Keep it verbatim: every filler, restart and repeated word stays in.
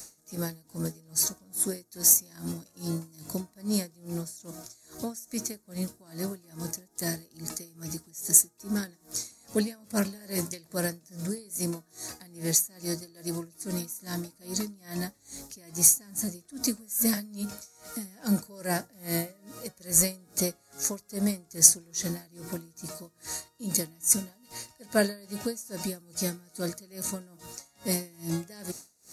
settimana, come di nostro consueto, siamo in compagnia di un nostro ospite con il quale vogliamo trattare il tema di questa settimana. Vogliamo parlare del quarantaduesimo anniversario della rivoluzione islamica iraniana, che a distanza di tutti questi anni eh, ancora eh, è presente fortemente sullo scenario politico internazionale. Per parlare di questo abbiamo chiamato al telefono eh, Davide